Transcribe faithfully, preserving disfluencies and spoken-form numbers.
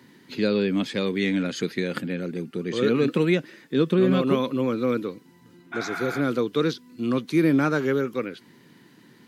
girado demasiado bien en la Sociedad General de Autores. Pues, el otro día... El otro día no, no, no, no, no, no, no. La Sociedad General de Autores no tiene nada que ver con esto.